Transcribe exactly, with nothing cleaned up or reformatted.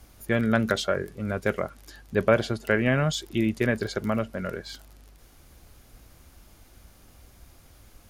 Nació en Lancashire, Inglaterra, de padres australianos y tiene tres hermanos menores.